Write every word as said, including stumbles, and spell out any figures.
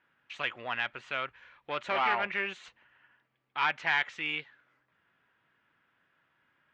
Just like one episode. Well, Tokyo wow. Revengers, Odd Taxi,